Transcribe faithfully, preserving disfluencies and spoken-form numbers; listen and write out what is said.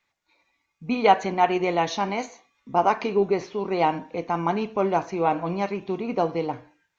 Bilatzen ari dela esanez, badakigu gezurrean eta manipulazioan oinarriturik daudela.